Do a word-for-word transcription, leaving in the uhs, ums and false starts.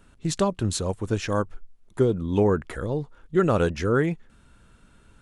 He stopped himself with a sharp, "Good Lord, Carol, you're not a jury."